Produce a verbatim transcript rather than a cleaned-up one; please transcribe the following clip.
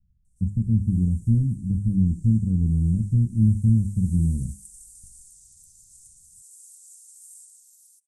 Esta configuración deja en el centro del enlace una zona jardinada.